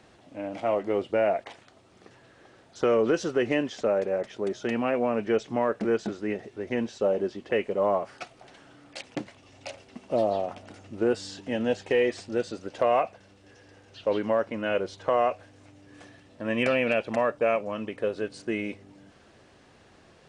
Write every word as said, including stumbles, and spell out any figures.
and how it goes back. So this is the hinge side actually, so you might want to just mark this as the, the hinge side as you take it off. Uh, this, in this case, this is the top, so I'll be marking that as top. And then you don't even have to mark that one because it's the